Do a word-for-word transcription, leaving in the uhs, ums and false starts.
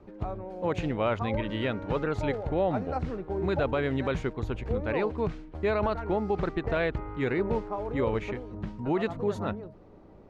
Очень важный ингредиент водоросли – комбу. Мы добавим небольшой кусочек на тарелку, и аромат комбу пропитает и рыбу, и овощи. Будет вкусно!